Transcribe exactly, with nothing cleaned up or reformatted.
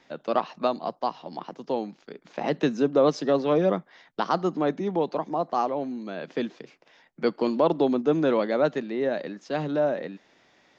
تروح بقى مقطعهم وحاططهم في في حتة زبدة بس كده صغيرة لحد ما يطيبوا، وتروح مقطع عليهم فلفل. بتكون برضه من ضمن الوجبات اللي هي السهلة